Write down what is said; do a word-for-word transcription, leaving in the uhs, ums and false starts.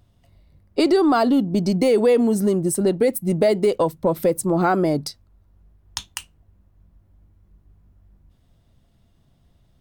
Eid al-Mawlud be the day wey Muslims dey celebrate the birthday of Prophet Muhammad.